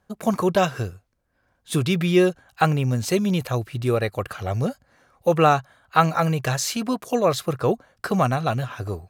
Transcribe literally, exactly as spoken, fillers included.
फनखौ दाहो। जुदि बियो आंनि मोनसे मिनिथाव भिडिअ' रेकर्ड खालामो, अब्ला आं आंनि गासिबो फल'वार्सफोरखौ खोमाना लानो हागौ।